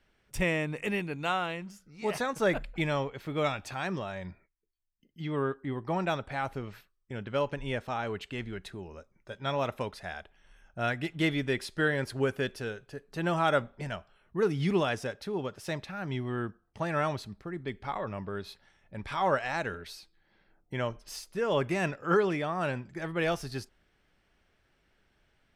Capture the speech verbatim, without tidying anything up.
ten and into nines. Yeah. Well, it sounds like, you know, if we go down a timeline, you were you were going down the path of, you know, developing E F I, which gave you a tool that, that not a lot of folks had. Uh, g- gave you the experience with it to, to to know how to, you know, really utilize that tool. But at the same time, you were playing around with some pretty big power numbers and power adders. You know, still, again, early on, and everybody else is just